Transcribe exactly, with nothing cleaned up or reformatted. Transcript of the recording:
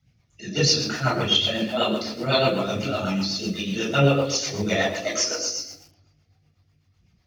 This encouragement helped railroad lines to be developed throughout Texas.